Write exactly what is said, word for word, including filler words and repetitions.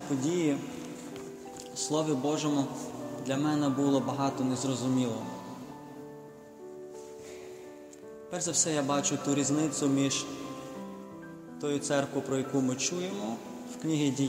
Події в Слові Божому для мене було багато незрозумілого. Перш за все, я бачу ту різницю між тою церквою, про яку ми чуємо в книгі «Дії»,